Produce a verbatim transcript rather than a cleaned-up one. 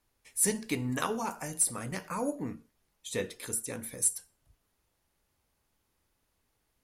Sind genauer als meine Augen, stellt Christian fest.